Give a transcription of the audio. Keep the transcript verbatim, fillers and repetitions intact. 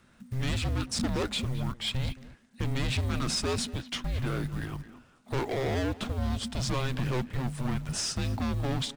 measurement selection worksheet, and measurement assessment tree diagram are all tools designed to help you avoid the single most